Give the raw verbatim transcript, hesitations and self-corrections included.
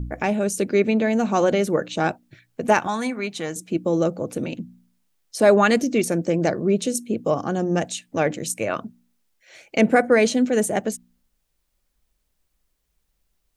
I host a Grieving During the Holidays workshop, but that only reaches people local to me. So I wanted to do something that reaches people on a much larger scale. In preparation for this episode,